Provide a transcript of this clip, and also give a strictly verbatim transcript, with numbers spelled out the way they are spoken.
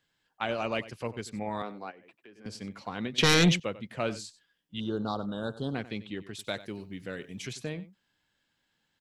I, I like to focus more on like business and climate change, but because you're not American, I think your perspective will be very interesting.